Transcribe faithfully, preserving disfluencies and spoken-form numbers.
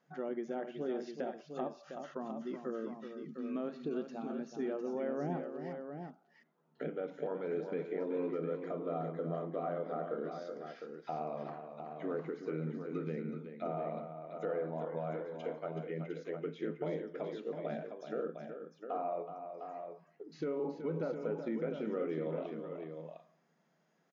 drug is actually a step up from the herb. Most of the time it's the other way around. And metformin is making a little bit of a comeback among biohackers uh, who are interested in living uh, a very long life, which I find to be interesting. But to your point, it comes from plants. Sure. Uh, so with that said, so you mentioned rhodiola.